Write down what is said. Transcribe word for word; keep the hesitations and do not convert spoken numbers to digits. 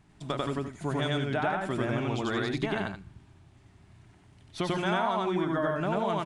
but for, for him who died for them and was raised again. So from now on we regard no one